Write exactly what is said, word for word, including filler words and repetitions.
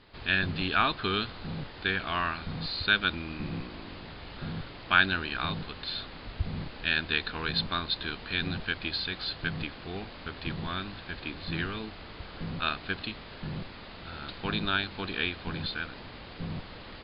and the output, there are seven binary outputs, and they correspond to pin fifty-six, fifty-four, fifty-one, fifty, uh, fifty, uh, forty-nine, forty-eight, forty-seven.